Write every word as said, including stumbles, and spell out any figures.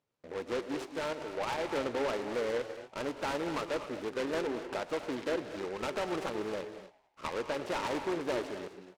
म्हज्या इश्टांक वायट अणभव आयिल्ले आनी तांणी म्हाका तुजे कडल्यान उदकाचो फिल्टर घेवं नाका म्हूण सांगिल्लें. हांवें तांचें आयकूंक जाय आशिल्लें.